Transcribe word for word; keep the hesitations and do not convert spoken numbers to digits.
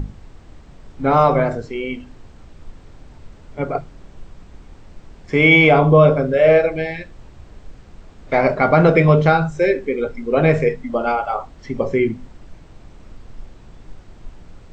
No, pero asesino. Epa. Sí, aún puedo defenderme. Ca- Capaz no tengo chance, pero los tiburones es tipo, nada, no, es imposible.